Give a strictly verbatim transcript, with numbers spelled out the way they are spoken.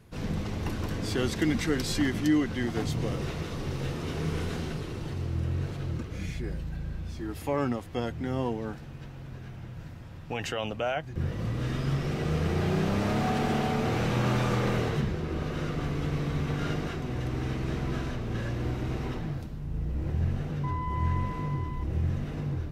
See, I was gonna try to see if you would do this, but... Shit. So you're far enough back now, or... Winch on the back?